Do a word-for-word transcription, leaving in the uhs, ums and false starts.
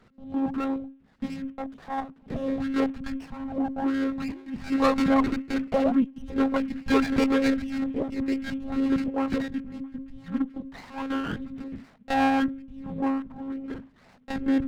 And then